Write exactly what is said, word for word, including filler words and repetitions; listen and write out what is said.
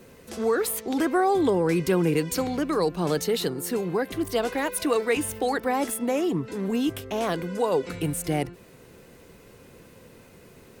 Worse, Liberal Lori donated to liberal politicians who worked with Democrats to erase Fort Bragg's name. Weak and woke instead.